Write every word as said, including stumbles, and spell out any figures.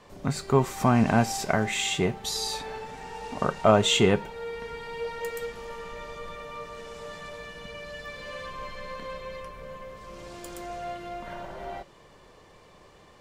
Let's go find us our ships. Or a ship.